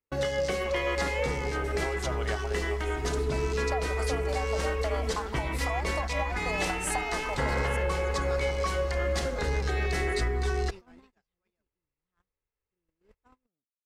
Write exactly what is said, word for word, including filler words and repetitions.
Noi favoriamo l'economia. Certo, questo lo dirà da mettere a confronto e anche una sana competizione.